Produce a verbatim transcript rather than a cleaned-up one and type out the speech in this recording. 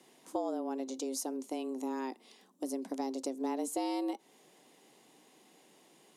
full that wanted to do something that was in preventative medicine.